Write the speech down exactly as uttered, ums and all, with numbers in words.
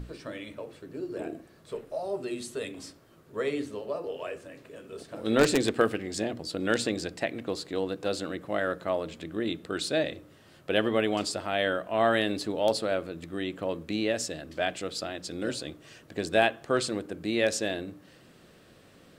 The training helps her do that. So all these things raise the level, I think, in this country. Well, nursing is a perfect example. So nursing is a technical skill that doesn't require a college degree per se, but everybody wants to hire R Ns who also have a degree called B S N, Bachelor of Science in Nursing, because that person with the B S N